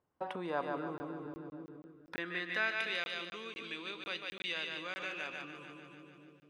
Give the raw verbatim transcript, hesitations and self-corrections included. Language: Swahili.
Tatu ya bluu. Pembe tatu ya bluu imewekwa juu ya duara la bluu.